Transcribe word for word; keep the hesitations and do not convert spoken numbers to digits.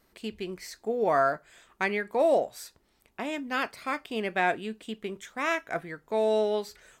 keeping score on your goals. I am not talking about you keeping track of your goals